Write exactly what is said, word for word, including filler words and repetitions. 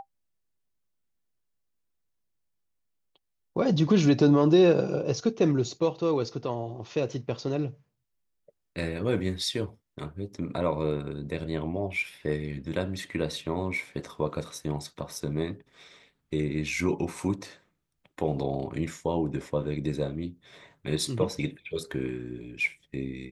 Ouais, du coup, je voulais te demander, euh, est-ce que t'aimes le sport, toi, ou est-ce que t'en fais à titre personnel? Euh, ouais, bien sûr. En fait, alors euh, dernièrement, je fais de la musculation, je fais trois, quatre séances par semaine et je joue au foot pendant une fois ou deux fois avec des amis. Mais le sport, Mhm. c'est quelque chose que je fais